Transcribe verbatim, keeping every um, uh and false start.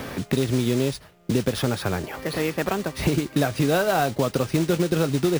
tres millones de personas al año. ¿Qué se dice pronto? Sí, la ciudad a cuatrocientos metros de altitud